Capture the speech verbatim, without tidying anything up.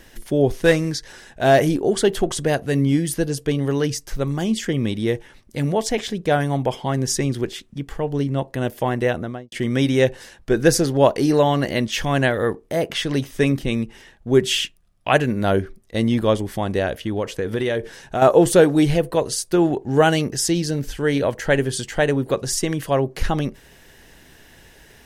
Four things. Uh, he also talks about the news that has been released to the mainstream media and what's actually going on behind the scenes, which you're probably not going to find out in the mainstream media. But this is what Elon and China are actually thinking, which I didn't know. And you guys will find out if you watch that video. Uh, also, we have got still running season three of Trader versus Trader. We've got the semi-final coming